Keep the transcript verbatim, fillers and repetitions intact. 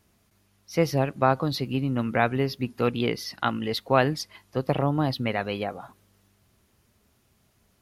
Cèsar va aconseguir innombrables victòries amb les quals tota Roma es meravellava.